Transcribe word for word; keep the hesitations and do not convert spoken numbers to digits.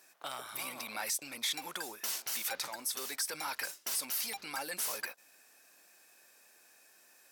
Aha. Wählen die meisten Menschen Odol, die vertrauenswürdigste Marke, zum vierten Mal in Folge.